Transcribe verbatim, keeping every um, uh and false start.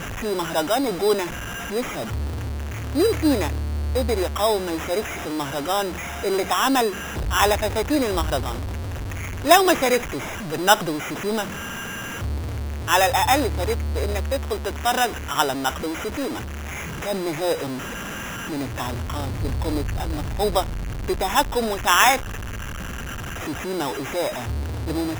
في مهرجان الجونة يشهد. مين فينا قدر يقاوم ما يشاركش في المهرجان اللي اتعمل على فساتين المهرجان؟ لو ما شاركتش بالنقد والشتيمة، على الأقل شاركت بإنك تدخل تتفرج على النقد والشتيمة. كم هائم من التعليقات بالكوميكس المصحوبة بتهكم وساعات شتيمة وإساءة لممثلين